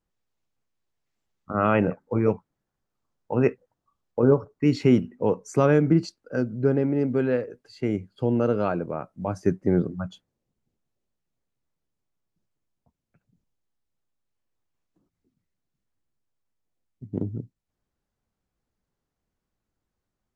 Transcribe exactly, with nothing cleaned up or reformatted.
Ha, aynen o yok. O, de- o yok değil şey. O Slaven Bilic e, döneminin böyle şey sonları galiba bahsettiğimiz maç. Hı hı.